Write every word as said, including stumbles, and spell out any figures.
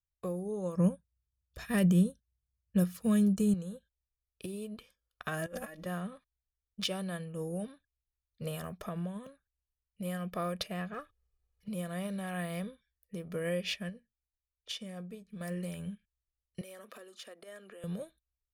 Awuru, Padi, lapwony dini, Eid al-Adha, Janan Lum, nino pa mon, nino pa oteka, nino N R M Liberation, ceng abic maleng, nino pa lucaden remo.